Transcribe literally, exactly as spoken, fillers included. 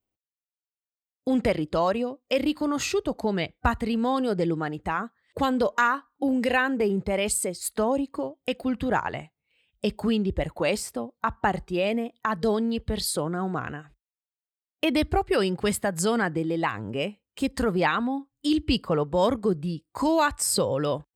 Un territorio è riconosciuto come patrimonio dell'umanità quando ha un grande interesse storico e culturale e quindi per questo appartiene ad ogni persona umana. Ed è proprio in questa zona delle Langhe che troviamo il piccolo borgo di Coazzolo,